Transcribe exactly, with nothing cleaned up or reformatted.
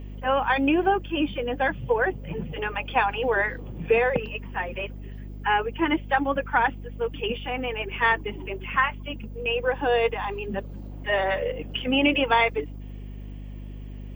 So our new location is our fourth in Sonoma County. We're very excited. Uh, we kind of stumbled across this location, and it had this fantastic neighborhood. I mean, the the community vibe is